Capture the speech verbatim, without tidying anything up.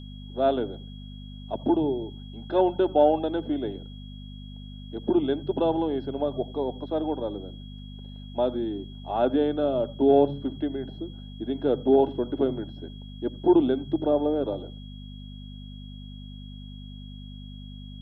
రాలేదండి. అప్పుడు ఇంకా ఉంటే బాగుండనే ఫీల్ అయ్యారు. ఎప్పుడు లెంత్ ప్రాబ్లం ఈ సినిమాకి ఒక్క ఒక్కసారి కూడా రాలేదండి. మాది ఆది అయినా టూ అవర్స్ ఫిఫ్టీ మినిట్స్, ఇది ఇంకా two hours twenty five minutes. ఎప్పుడు లెంత్ ప్రాబ్లమే రాలేదు.